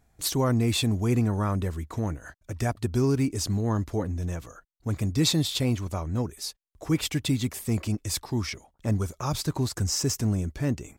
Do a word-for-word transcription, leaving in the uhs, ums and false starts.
To our nation waiting around every corner, adaptability is more important than ever. When conditions change without notice, quick strategic thinking is crucial. And with obstacles consistently impending,